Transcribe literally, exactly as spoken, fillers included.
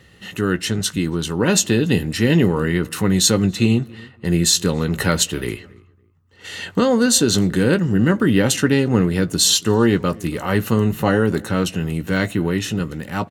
Durachinsky was arrested in January of twenty seventeen, and he's still in custody. Well, this isn't good. Remember yesterday when we had the story about the iPhone fire that caused an evacuation of an Apple